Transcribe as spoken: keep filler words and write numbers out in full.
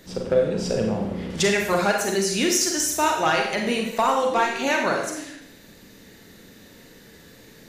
Jennifer Hudson is used to the spotlight and being followed by cameras.